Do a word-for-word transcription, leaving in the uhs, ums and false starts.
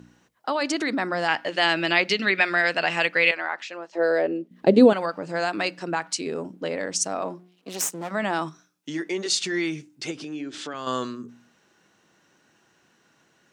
Oh, I did remember that them, and I didn't remember that I had a great interaction with her, and I do want to work with her. That might come back to you later, so you just never know. Your industry taking you from